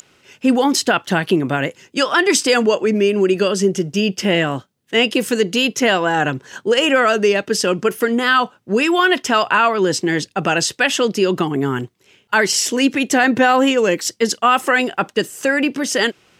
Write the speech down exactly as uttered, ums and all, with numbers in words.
He won't stop talking about it. You'll understand what we mean when he goes into detail. Thank you for the detail, Adam. Later on the episode, but for now, we want to tell our listeners about a special deal going on. Our Sleepy Time Pal Helix is offering up to thirty percent